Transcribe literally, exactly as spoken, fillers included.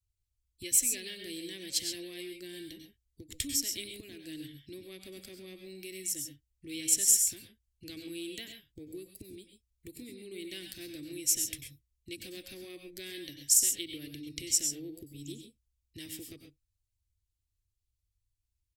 yasigala nga yenna abakyala wa Uganda okutuusa enkolagana n'obwakabaka bwa Bungereza lwe yasasika nga mwenda ogw'ekkumi lukumi mu lwenda nkaaga mu esatu ne kabaka wa Buganda Sir Edward Muteesa owookubiri n'afuuka